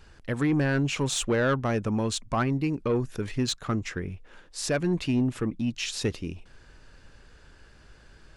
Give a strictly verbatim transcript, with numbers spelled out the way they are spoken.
Every man shall swear by the most binding oath of his country, seventeen from each city.